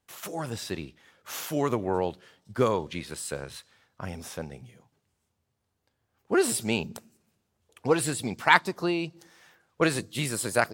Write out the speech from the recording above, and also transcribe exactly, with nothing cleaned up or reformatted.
for the city, for the world. Go, Jesus says, I am sending you. What does this mean? What does this mean practically? What is it Jesus exactly